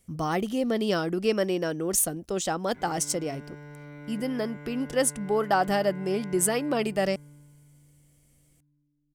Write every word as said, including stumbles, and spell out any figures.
ಬಾಡಿಗೆ ಮನೆಯ ಅಡುಗೆಮನೆನ ನೋಡ್ ಸಂತೋಷ ಮತ್ ಆಶ್ಚರ್ಯ ಆಯ್ತು. ಇದನ್ ನನ್ ಪಿಂಟರೆಸ್ಟ್ ಬೋರ್ಡ್ ಆಧಾರದ್ ಮೇಲ್ ಡಿಸೈನ್ ಮಾಡಿದಾರೆ!